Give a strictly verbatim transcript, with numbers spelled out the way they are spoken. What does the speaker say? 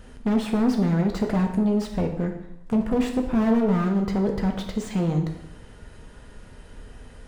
Nurse Rosemary took out the newspaper, then pushed the pile along until it touched his hand.